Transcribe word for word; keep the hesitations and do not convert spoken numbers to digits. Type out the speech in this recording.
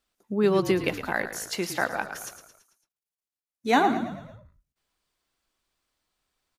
We will do gift cards to Starbucks. Yum.